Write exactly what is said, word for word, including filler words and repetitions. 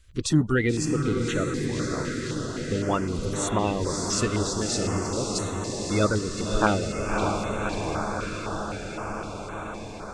The two brigands looked at each other for a moment, the one with a smile of insidiousness on his lips, the other with the pallor of death.